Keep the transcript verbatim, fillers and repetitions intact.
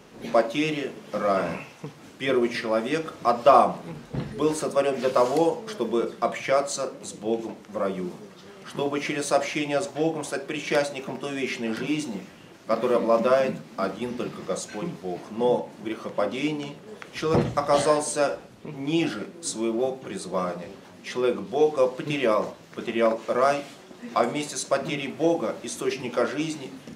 потери рая. Первый человек, Адам, был сотворен для того, чтобы общаться с Богом в раю. Чтобы через общение с Богом стать причастником той вечной жизни, которой обладает один только Господь Бог. Но в грехопадении человек оказался ниже своего призвания. Человек Бога потерял, потерял рай, а вместе с потерей Бога, источника жизни,